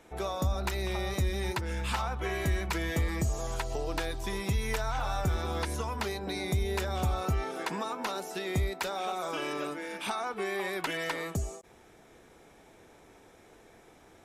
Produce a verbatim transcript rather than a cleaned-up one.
calling, habibi, hunetia, sominia, mamacita, habibi.